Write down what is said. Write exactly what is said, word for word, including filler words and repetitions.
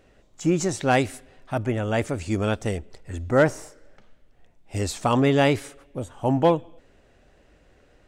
Jesus' life had been a life of humility. His birth, his family life was humble.